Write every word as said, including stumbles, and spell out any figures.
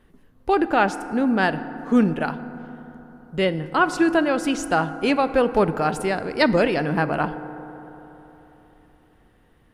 Podcast nummer hundra. Den avslutande och sista Eva Pöll podcast. Jag, jag börjar nu här bara.